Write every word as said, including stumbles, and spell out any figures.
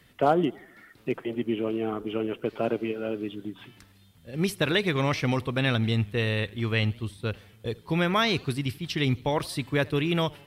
dettagli e quindi bisogna, bisogna aspettare per dare dei giudizi. Eh, mister, lei che conosce molto bene l'ambiente Juventus, eh, come mai è così difficile imporsi qui a Torino